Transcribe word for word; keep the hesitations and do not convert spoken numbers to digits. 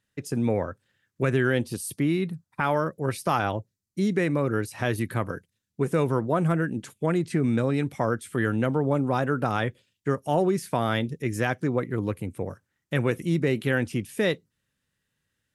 and more. Whether you're into speed, power, or style, eBay Motors has you covered. With over one hundred twenty-two million parts for your number one ride or die, you'll always find exactly what you're looking for. And with eBay Guaranteed Fit,